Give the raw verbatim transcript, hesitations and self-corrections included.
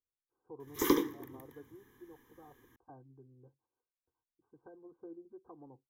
sorunun onlarda değil, bir noktada artık kendinde. İşte sen bunu söyleyince tam o nokta